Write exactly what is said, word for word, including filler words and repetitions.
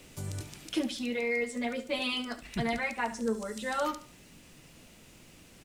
computers and everything, whenever I got to the wardrobe,